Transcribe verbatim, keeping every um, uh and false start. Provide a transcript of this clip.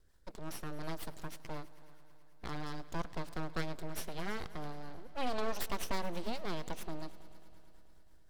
тому що мене це трошки е, торкає в тому плані, тому що я, е, ну, я не можу сказати, що я релігійна, я точно не